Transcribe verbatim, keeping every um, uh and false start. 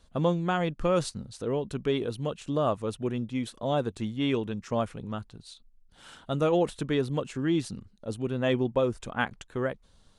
Among married persons there ought to be as much love as would induce either to yield in trifling matters, and there ought to be as much reason as would enable both to act correctly.